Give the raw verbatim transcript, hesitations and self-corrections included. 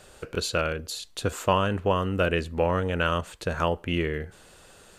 episodes to find one that is boring enough to help you.